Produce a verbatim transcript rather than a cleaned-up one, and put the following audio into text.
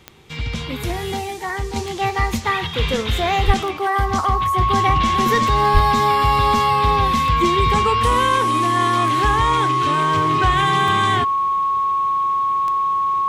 見つめるがんで逃げ出したって女性が心の奥底でうずくゆりかごから